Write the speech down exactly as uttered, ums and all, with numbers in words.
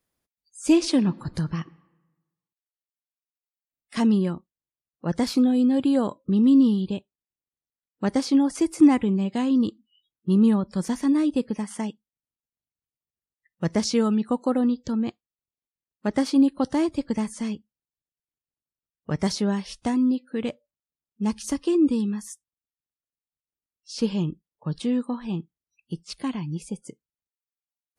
聖書の言葉。神よ、私の祈りを耳に入れ、私の切なる願いに耳を閉ざさないでください。私を御心に留め、私に答えてください。私は悲嘆に暮れ、泣き叫んでいます。詩編ごじゅうご編いちからに節。